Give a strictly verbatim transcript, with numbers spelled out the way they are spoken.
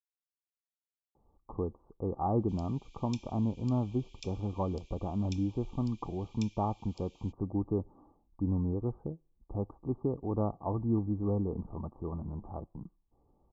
kurz A I genannt, kommt eine immer wichtigere Rolle bei der Analyse von großen Datensätzen zugute, die numerische, textliche oder audiovisuelle Informationen enthalten.